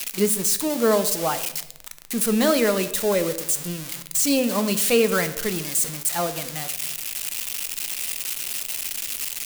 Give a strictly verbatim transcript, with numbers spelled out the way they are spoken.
It is the schoolgirl's delight to familiarly toy with its demon, seeing only favor and prettiness in its elegant measure.